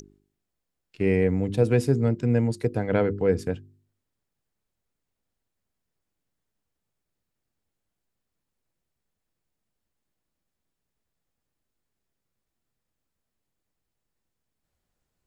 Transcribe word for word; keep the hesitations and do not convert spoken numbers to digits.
que muchas veces no entendemos qué tan grave puede ser.